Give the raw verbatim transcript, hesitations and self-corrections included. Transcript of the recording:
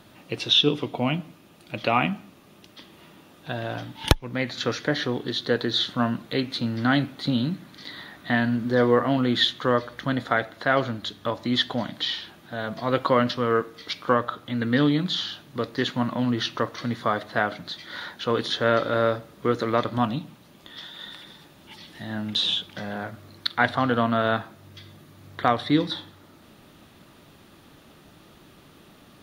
It's a silver coin, a dime. Uh, what made it so special is that it's from eighteen nineteen, and there were only struck twenty-five thousand of these coins. Um, other coins were struck in the millions, but this one only struck twenty-five thousand. So it's uh, uh, worth a lot of money. And uh, I found it on a plowed field.